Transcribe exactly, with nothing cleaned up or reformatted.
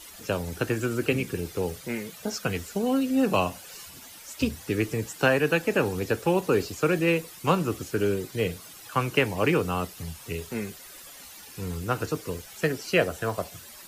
じゃあもう立て続けに来ると、うん、確かにそういえば好きって別に伝えるだけでもめっちゃ尊いし、それで満足するね関係もあるよなと思って、うん、うん、なんかちょっと視野が狭かった。